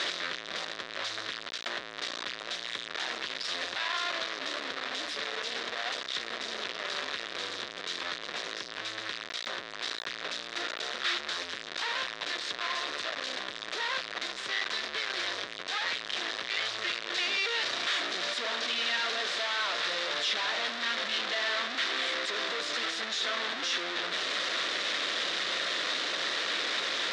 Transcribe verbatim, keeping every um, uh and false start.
Show them.